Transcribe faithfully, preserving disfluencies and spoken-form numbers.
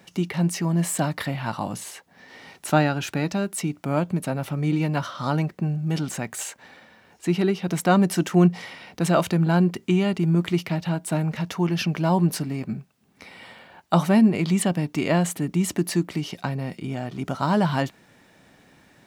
die Canzone Sacre heraus. Zwei Jahre später zieht Byrd mit seiner Familie nach Harlington, Middlesex. Sicherlich hat es damit zu tun, dass er auf dem Land eher die Möglichkeit hat, seinen katholischen Glauben zu leben. Auch wenn Elisabeth die Erste diesbezüglich eine eher liberale Haltung